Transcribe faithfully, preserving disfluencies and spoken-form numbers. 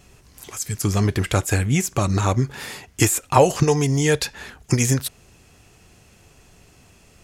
was wir zusammen mit dem Stadtteil Wiesbaden haben, ist auch nominiert und die sind